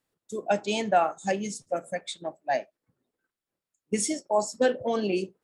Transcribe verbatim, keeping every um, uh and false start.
to attain the highest perfection of life. This is possible only